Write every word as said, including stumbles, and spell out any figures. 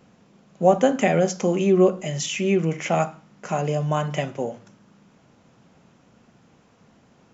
Watten Terrace Toh Yi Road and Sri Ruthra Kaliamman Temple